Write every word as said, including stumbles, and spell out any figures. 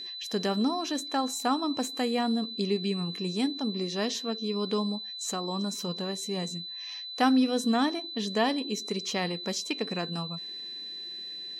что давно уже стал самым постоянным и любимым клиентом ближайшего к его дому салона сотовой связи. Там его знали, ждали и встречали почти как родного.